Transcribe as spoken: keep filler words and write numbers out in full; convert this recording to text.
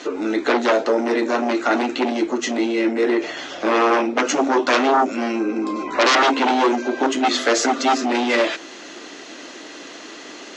निकल जाता हूँ। मेरे घर में खाने के लिए कुछ नहीं है, मेरे बच्चों को तालीम पढ़ाने के लिए उनको कुछ भी स्पेशल चीज नहीं है।